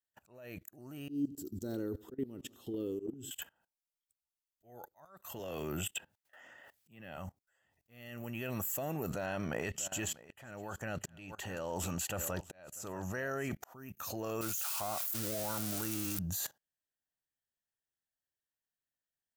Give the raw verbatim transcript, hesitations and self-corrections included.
like leads that are pretty much closed or are closed, you know. And when you get on the phone with them, it's just kind of working out the details and stuff like that. So we're very pre-closed, hot, warm leads.